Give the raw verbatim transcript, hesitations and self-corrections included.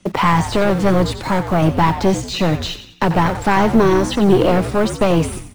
The pastor of Village Parkway Baptist Church, about five miles from the Air Force Base,